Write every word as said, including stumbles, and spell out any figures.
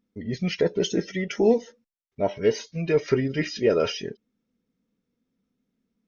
Wiesenstädtische Friedhof nach Westen der Friedrichswerder Schild.